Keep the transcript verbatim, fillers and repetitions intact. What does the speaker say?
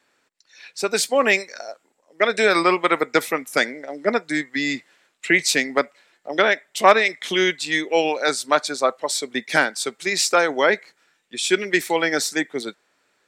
So this morning, uh, I'm going to do a little bit of a different thing. I'm going to do be preaching, but I'm going to try to include you all as much as I possibly can. So please stay awake. You shouldn't be falling asleep because it